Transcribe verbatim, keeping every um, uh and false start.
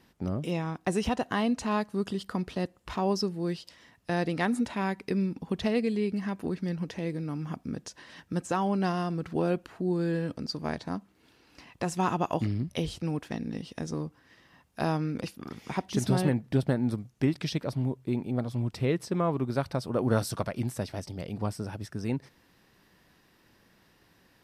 Ne? Ja, also ich hatte einen Tag wirklich komplett Pause, wo ich äh, den ganzen Tag im Hotel gelegen habe, wo ich mir ein Hotel genommen habe mit mit Sauna, mit Whirlpool und so weiter. Das war aber auch mhm. echt notwendig. Also ähm, ich habe das du, hast mir, du hast mir so ein Bild geschickt aus dem, irgendwann aus dem Hotelzimmer, wo du gesagt hast, oder oder hast sogar bei Insta, ich weiß nicht mehr, irgendwo hast du, habe ich es gesehen.